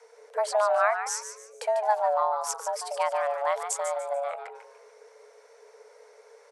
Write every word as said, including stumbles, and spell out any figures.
Personal marks, two level moles close together on the left side of the neck.